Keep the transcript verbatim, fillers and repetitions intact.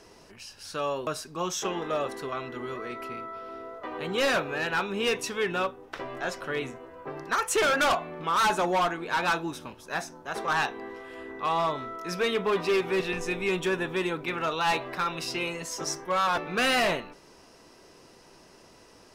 So go show love to I'm the Real A K. And yeah, man, I'm here tearing up. That's crazy. Not tearing up. My eyes are watery. I got goosebumps. That's that's what happened. Um, it's been your boy J Visions. If you enjoyed the video, give it a like, comment, share, and subscribe. Man.